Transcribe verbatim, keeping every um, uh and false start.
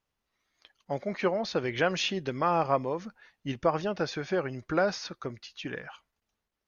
En concurrence avec Jamshid Maharramov, il parvient à se faire une place comme titulaire.